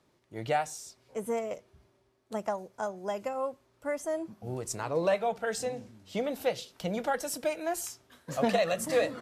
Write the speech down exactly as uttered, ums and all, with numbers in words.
Your guess? Is it like a, a Lego person? Ooh, it's not a Lego person. Human fish. Can you participate in this? Okay, let's do it.